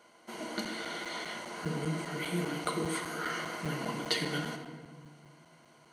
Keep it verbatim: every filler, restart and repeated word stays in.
Remove or healing core for only one to two minutes.